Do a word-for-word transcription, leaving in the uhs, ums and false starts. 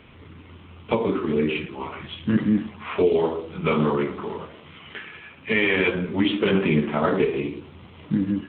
public relation-wise, mm-hmm. for the Marine Corps. And we spent the entire day mm-hmm.